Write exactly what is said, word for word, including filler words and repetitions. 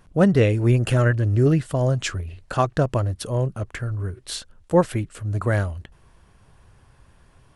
One day we encountered a newly fallen tree cocked up on its own upturned roots, four feet from the ground.